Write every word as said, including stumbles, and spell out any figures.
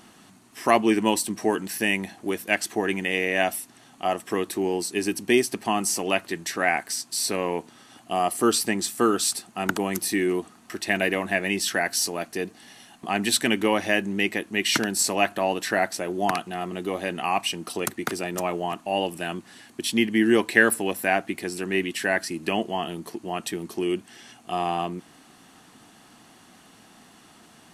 probably the most important thing with exporting an A A F out of Pro Tools is it's based upon selected tracks. So uh, first things first, I'm going to pretend I don't have any tracks selected. I'm just going to go ahead and make it, make sure and select all the tracks I want. Now I'm going to go ahead and option click because I know I want all of them. But you need to be real careful with that because there may be tracks you don't want to, want to include. Um,